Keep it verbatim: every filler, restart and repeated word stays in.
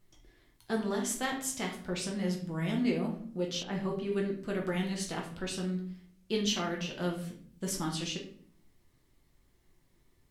Unless that staff person is brand new, which I hope you wouldn't put a brand new staff person in charge of the sponsorship.